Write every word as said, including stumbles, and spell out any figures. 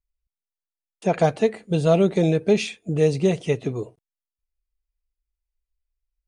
Teqetek bi zarokên li pişt dezgeh ketibû.